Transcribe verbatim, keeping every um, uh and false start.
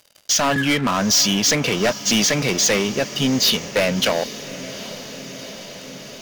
生於晚市星期一至星期四一天前訂座。